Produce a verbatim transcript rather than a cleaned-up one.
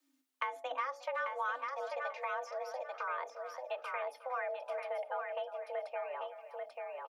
As the astronaut walked into the translucent pod, it transformed into an opaque material.